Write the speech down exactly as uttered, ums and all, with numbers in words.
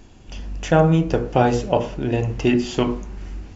Tell Me The Price of Lentil Soup